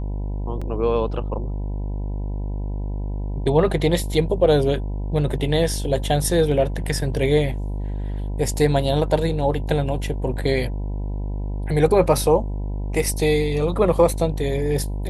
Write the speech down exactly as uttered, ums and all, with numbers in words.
No, no veo otra forma. Qué bueno que tienes tiempo para desve- bueno, que tienes la chance de desvelarte que se entregue este mañana en la tarde y no ahorita en la noche, porque a mí lo que me pasó, este, algo que me enojó bastante es